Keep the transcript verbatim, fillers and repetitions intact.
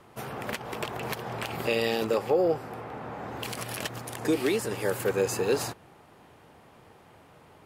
And the whole good reason here for this is